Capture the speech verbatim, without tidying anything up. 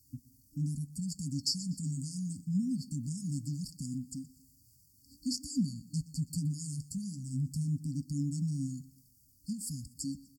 una raccolta di cento novelle molto belle e divertenti. Il tema è più che mai attuale in tempi di pandemia. Infatti,